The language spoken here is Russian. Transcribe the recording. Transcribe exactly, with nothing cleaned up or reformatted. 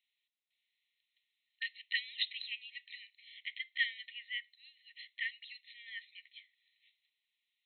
А потому что я не люблю. Это там отрезают голову, там бьются насмерть.